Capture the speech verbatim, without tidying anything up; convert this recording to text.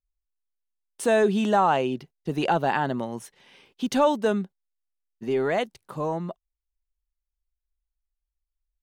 So he lied to the other animals. He told them, "The red comb